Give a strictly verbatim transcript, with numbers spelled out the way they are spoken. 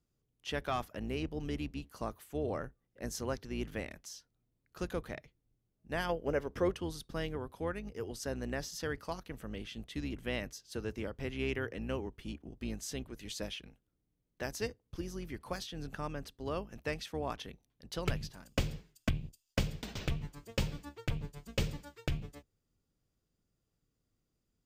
Check off Enable MIDI Beat Clock four and select the advance. Click OK. Now, whenever Pro Tools is playing a recording, it will send the necessary clock information to the advance so that the arpeggiator and note repeat will be in sync with your session. That's it. Please leave your questions and comments below, and thanks for watching. Until next time.